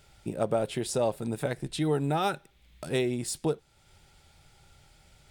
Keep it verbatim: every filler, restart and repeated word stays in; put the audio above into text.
about yourself and the fact that you are not a split